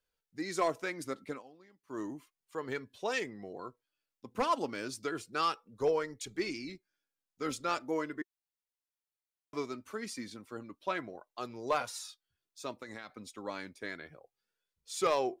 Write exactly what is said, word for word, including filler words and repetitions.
These are things that can only improve from him playing more. The problem is there's not going to be, there's not going to be other than preseason for him to play more unless something happens to Ryan Tannehill. So